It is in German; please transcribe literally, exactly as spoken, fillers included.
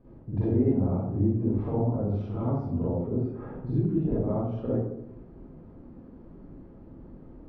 Drehna liegt in Form eines Straßendorfes südlich der Bahnstrecke